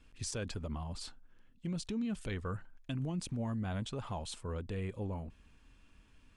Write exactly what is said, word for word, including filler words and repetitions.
He said to the mouse, "You must do me a favor and once more manage the house for a day alone."